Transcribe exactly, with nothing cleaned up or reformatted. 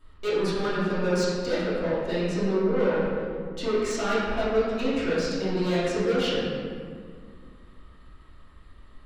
It was one of the most difficult things in the world to excite public interest in the exhibition.